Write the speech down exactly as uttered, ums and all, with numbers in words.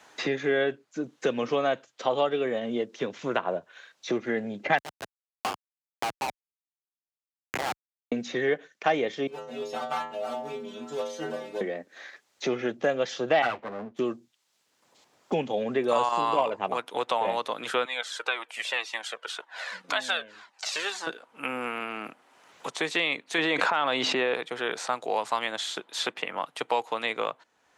其实怎怎么说呢？曹操这个人也挺复杂的，就是你看，其实他也是一个很有想法、很要为民做事的一个人，就是那个时代可能就共同这个塑造了他吧。哦、我我懂了，我懂。你说的那个时代有局限性是不是？但是其实是嗯。我最近最近看了一些就是三国方面的视视频嘛，就包括那个